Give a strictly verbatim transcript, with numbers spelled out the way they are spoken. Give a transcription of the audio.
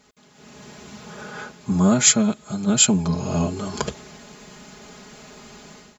маша о нашем главном